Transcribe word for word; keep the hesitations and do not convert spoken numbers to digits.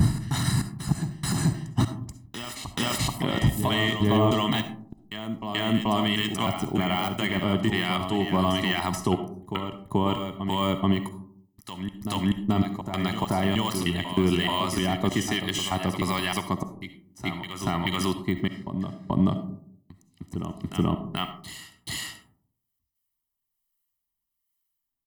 Ilyen valami rátegető valami stop, kor, kor, amikor Tom nem meghatálja nyolcfélnek tőle az ügyák, aki szép és hát az agyázokat, akik számok igazút, akik még vannak, vannak. Tudom, tudom.